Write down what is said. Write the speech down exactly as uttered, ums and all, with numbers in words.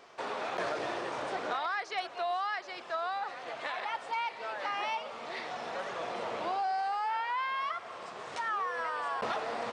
Ó, oh, ajeitou, ajeitou. Olha a técnica, hein?